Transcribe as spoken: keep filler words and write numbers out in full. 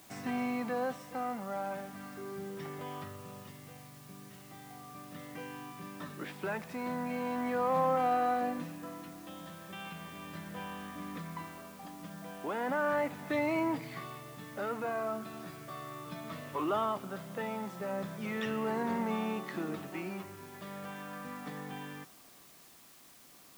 See the sunrise reflecting in your eyes. When I think about all of the things that you and me could be,